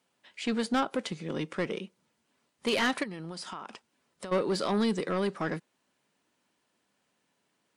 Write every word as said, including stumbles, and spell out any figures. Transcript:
She was not particularly pretty. The afternoon was hot, though it was only the early part of